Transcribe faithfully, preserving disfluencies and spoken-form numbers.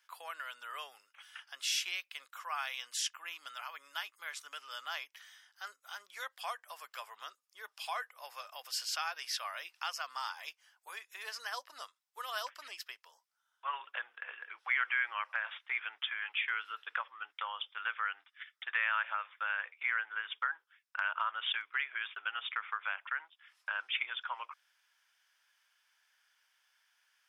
corner on their own and shake and cry and scream, and they're having nightmares in the middle of the night, and, and you're part of a government, you're part of a of a society, sorry, as am I, who, who isn't helping them. We're not helping these people. Well, and uh, we are doing our best, Stephen, to ensure that the government does deliver. And today I have uh, here in Lisburn, uh, Anna Soubry, who is the Minister for Veterans. Um, she has come across